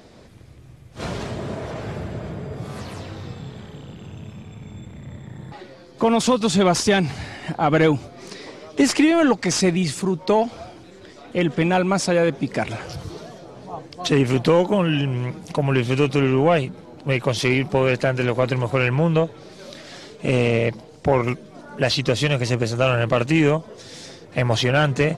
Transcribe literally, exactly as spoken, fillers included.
Con nosotros Sebastián Abreu. Descríbeme lo que se disfrutó el penal más allá de picarla. Se disfrutó con, como lo disfrutó todo el Uruguay, conseguir poder estar entre los cuatro mejores del mundo, eh, por las situaciones que se presentaron en el partido, emocionante.